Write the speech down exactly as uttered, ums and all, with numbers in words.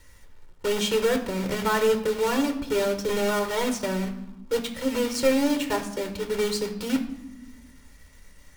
When she woke in, embodied the one appeal to Noel Vanstone, which could be certainly trusted to produce a deep